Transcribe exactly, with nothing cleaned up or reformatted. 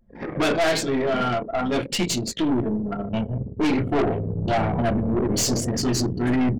But actually, uh, I left teaching school in uh, eighty-four. Wow. And I've been with it since then. So it's thirty,